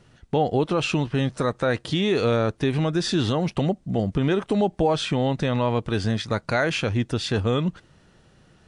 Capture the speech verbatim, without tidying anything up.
Bom, outro assunto para a gente tratar aqui, uh, teve uma decisão, tomou, bom, primeiro que tomou posse ontem a nova presidente da Caixa, Rita Serrano,